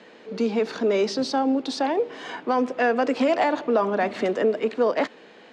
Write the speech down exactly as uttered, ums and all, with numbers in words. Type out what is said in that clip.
die heeft genezen zou moeten zijn. Want uh, wat ik heel erg belangrijk vind, en ik wil echt